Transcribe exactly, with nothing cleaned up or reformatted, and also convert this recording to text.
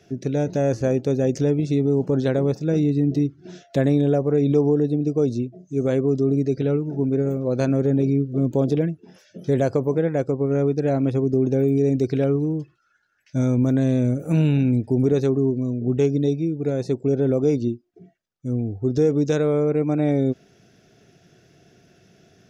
ଥିଲା ତା ସହିତ ଯାଇଥିଲା ବି ସିଏ ବି ଉପରେ ଝାଡ଼ା ବସିଥିଲା। ଇଏ ଯେମିତି ଟାଣିକି ନେଲା ପରେ ଇଲୋ ବୋଲ ଯେମିତି କହିଛି ଇଏ ଭାଇ ବୋଉ ଦୌଡ଼ିକି ଦେଖିଲା ବେଳକୁ କୁମ୍ଭୀର ଅଧା ନଈରେ ନେଇକି ପହଞ୍ଚିଲାଣି। ସେ ଡାକ ପକେଇଲା, ଡାକ ପକେଇବା ଭିତରେ ଆମେ ସବୁ ଦୌଡ଼ି ଦୌଡ଼ିକି ଦେଖିଲା ବେଳକୁ ମାନେ କୁମ୍ଭୀର ସେଉଠୁ ଗୁଡ଼େଇକି ନେଇକି ପୁରା ସେ କୂଳରେ ଲଗେଇକି ହୃଦୟ ବିଦାର ଭାବରେ ମାନେ